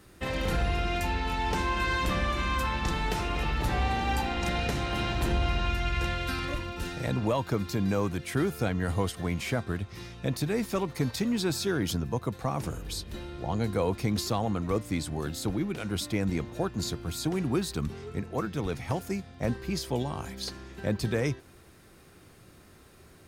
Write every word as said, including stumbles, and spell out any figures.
And welcome to Know the Truth. I'm your host, Wayne Shepherd, and today Philip continues a series in the book of Proverbs. Long ago, King Solomon wrote these words so we would understand the importance of pursuing wisdom in order to live healthy and peaceful lives. And today,